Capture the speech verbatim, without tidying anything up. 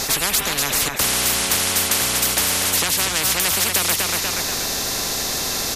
Fregaste la ya sabes, se necesita retar, retar, retar.